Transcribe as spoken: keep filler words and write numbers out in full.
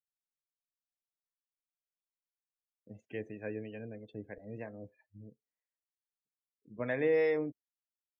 Es que seis a diez millones no hay mucha diferencia, ¿no? Ponele un